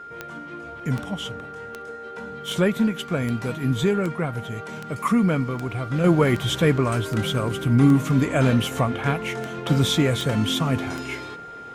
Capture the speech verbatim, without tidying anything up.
Impossible. Slayton explained that in zero gravity, a crew member would have no way to stabilize themselves to move from the L M's front hatch to the C S M's side hatch.